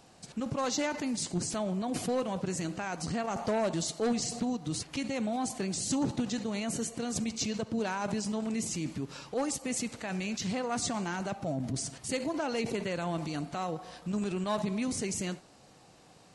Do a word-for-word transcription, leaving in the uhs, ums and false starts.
No projeto em discussão não foram apresentados relatórios ou estudos que demonstrem surto de doenças transmitidas por aves no município, ou especificamente relacionada a pombos. Segundo a Lei Federal Ambiental, número nove mil seiscentos